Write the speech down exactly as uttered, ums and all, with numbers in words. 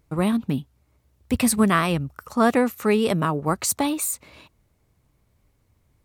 around me. Because when I am clutter-free in my workspace,